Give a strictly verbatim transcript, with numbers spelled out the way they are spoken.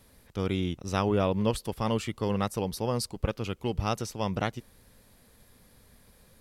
ktorý zaujal množstvo fanúšikov na celom Slovensku, pretože klub há cé Slovan Bratislava